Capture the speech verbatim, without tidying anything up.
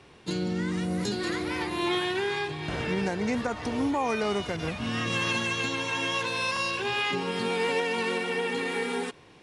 ನೀವು ನನಗಿಂತ ತುಂಬ ಒಳ್ಳೆಯವರು ಕಣ್ರೆ.